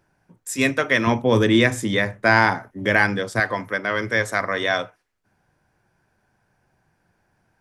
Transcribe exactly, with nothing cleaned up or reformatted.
Siento que no podría si ya está grande, o sea, completamente desarrollado.